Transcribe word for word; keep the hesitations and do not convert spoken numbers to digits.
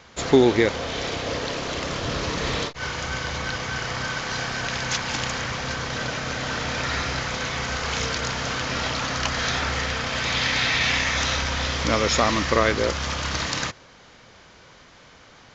Pool here. Another salmon fry there.